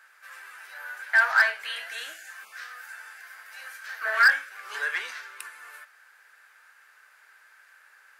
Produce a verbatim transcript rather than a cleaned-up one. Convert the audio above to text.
L I B B. More. Libby.